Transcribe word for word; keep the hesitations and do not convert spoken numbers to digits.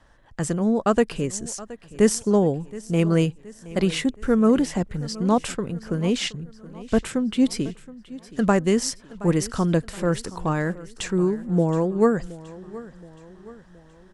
As in all other cases, this law, namely, that he should promote his happiness not from inclination, but from duty, and by this would his conduct first acquire true moral worth.